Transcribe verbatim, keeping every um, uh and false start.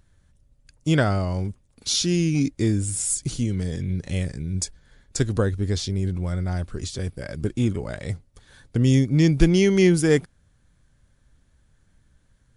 you know, she is human and took a break because she needed one, and I appreciate that. But either way, the mu- the new music